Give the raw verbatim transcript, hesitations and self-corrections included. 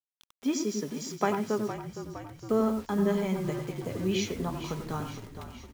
This is a despicable underhand tactic that we should not condone.